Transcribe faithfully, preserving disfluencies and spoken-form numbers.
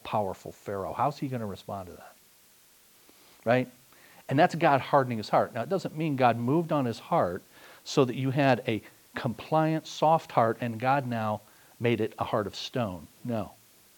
powerful Pharaoh. How's he going to respond to that? Right? And that's God hardening his heart. Now, it doesn't mean God moved on his heart so that you had a compliant, soft heart and God now made it a heart of stone. No.